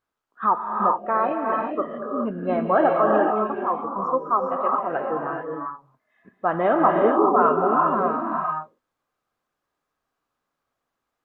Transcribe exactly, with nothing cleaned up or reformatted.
Học một cái lĩnh vực ngành nghề mới là coi như là bắt đầu từ con số không, đã phải bắt đầu lại từ đầu. Và nếu mà muốn mà muốn mà